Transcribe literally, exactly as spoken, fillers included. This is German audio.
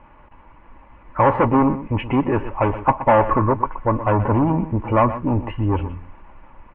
Außerdem entsteht es als Abbauprodukt von Aldrin in Pflanzen und Tieren.